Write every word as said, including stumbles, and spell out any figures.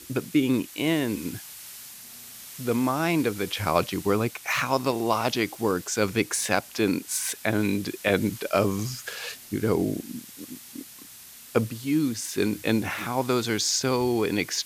but being in the mind of the child you were, like how the logic works of acceptance and and of, you know, abuse and and how those are so inextricably